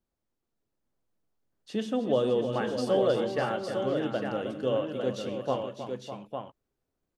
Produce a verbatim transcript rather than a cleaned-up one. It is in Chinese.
其实我有满搜了一下整个日本的一个一个情况，一个情况。